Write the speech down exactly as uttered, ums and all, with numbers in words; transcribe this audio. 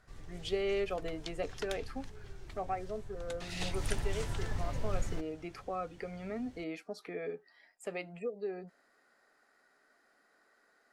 budget, genre des, des acteurs et tout. Genre par exemple, euh, mon jeu préféré, c'est pour l'instant là, c'est Détroit Become Human, et je pense que ça va être dur de